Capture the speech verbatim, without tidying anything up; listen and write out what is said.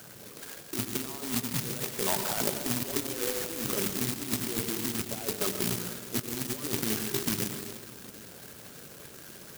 all kind of